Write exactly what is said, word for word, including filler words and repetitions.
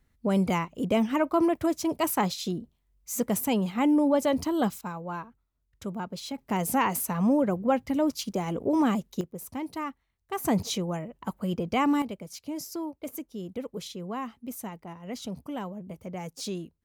wanda idan har gwamnatocin ƙasashe suka sanya hannu wajen tallafawa, to babu shakka za a samu raguwar talauci da al'umma ke fuskanta, kasancewar akwai da dama daga cikinsu da suke durƙushewa bisa ga rashin kulawar da ta dace.